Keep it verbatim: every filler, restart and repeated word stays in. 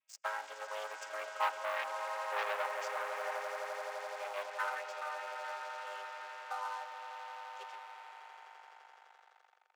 Respond in a way that's very proper, rather than respond. And encourage.